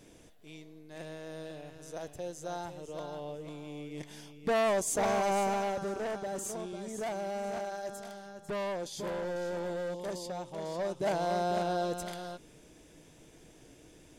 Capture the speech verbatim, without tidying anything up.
این نهضت زهرایی با صبر بصیرت، با شوق شهادت